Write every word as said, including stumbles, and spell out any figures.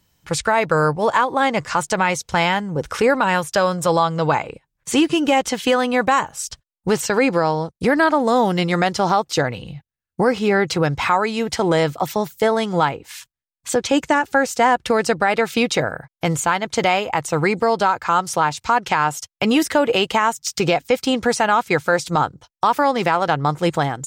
Prescriber will outline a customized plan with clear milestones along the way, so you can get to feeling your best. With Cerebral, you're not alone in your mental health journey. We're here to empower you to live a fulfilling life. So take that first step towards a brighter future and sign up today at Cerebral.com slash podcast and use code ACAST to get fifteen percent off your first month. Offer only valid on monthly plans.